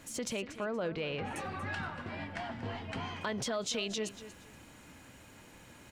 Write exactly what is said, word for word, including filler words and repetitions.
to take furlough days until changes